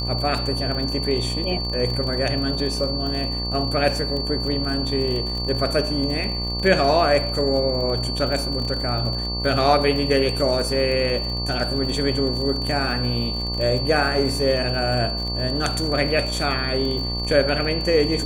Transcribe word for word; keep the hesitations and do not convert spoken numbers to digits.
a parte chiaramente i pesci, sì. Ecco, magari mangi il salmone a un prezzo con cui qui mangi le patatine, però ecco tutto il resto è molto caro. Però vedi delle cose tra, come dicevi tu, vulcani, eh, geyser, eh, natura, ghiacciai, cioè veramente di